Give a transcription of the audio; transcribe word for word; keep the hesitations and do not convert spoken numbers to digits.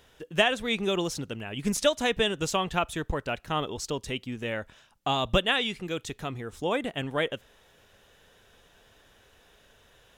that is where you can go to listen to them now. You can still type in the songtopsy report dot com. It will still take you there. Uh, but now you can go to Come Hear Floyd and write a